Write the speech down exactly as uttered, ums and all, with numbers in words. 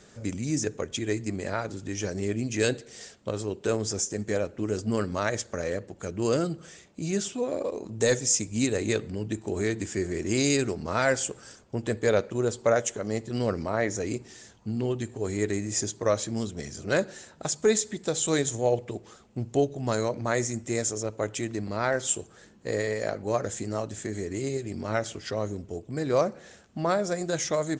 Belize, a partir aí de meados de janeiro em diante, nós voltamos às temperaturas normais para a época do ano, e isso deve seguir aí no decorrer de fevereiro, março, com temperaturas praticamente normais aí no decorrer aí desses próximos meses, né? As precipitações voltam um pouco maior, mais intensas a partir de março, é, agora final de fevereiro, em março chove um pouco melhor, mas ainda chove